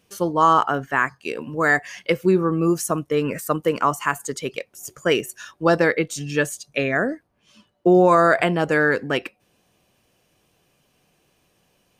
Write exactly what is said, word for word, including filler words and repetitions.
the law of vacuum, where if we remove something, something else has to take its place, whether it's just air or another like